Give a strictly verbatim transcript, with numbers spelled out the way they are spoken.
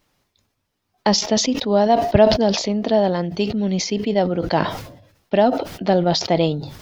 Està situada prop del centre de l'antic municipi de Brocà, prop del Bastareny.